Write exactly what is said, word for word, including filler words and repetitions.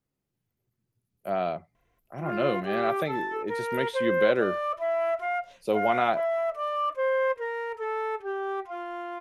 Uh, I don't know, man. I think it just makes you better. So why not?